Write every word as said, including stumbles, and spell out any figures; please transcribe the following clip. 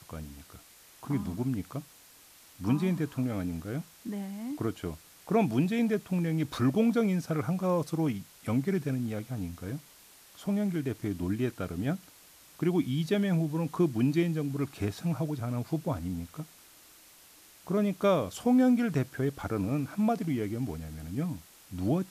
거 아닙니까? 그게 어. 누굽니까? 문재인 어. 대통령 아닌가요? 네. 그렇죠. 그럼 문재인 대통령이 불공정 인사를 한 것으로 연결이 되는 이야기 아닌가요? 송영길 대표의 논리에 따르면. 그리고 이재명 후보는 그 문재인 정부를 계승하고자 하는 후보 아닙니까? 그러니까 송영길 대표의 발언은 한마디로 이야기하면 뭐냐면요. 누워